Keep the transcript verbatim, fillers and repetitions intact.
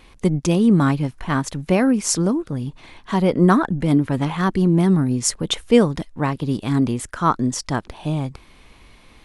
The day might have passed very slowly had it not been for the happy memories which filled Raggedy Andy's cotton-stuffed head.